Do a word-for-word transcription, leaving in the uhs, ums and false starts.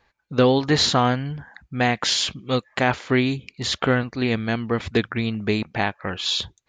The oldest son, Max McCaffrey, is currently a member of the Green Bay Packers.